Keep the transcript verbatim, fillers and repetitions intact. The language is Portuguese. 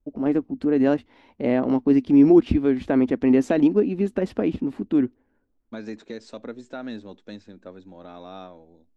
pouco mais da cultura delas é uma coisa que me motiva justamente a aprender essa língua e visitar esse país no futuro. Mas aí tu quer só pra visitar mesmo, ou tu pensa em talvez morar lá, ou...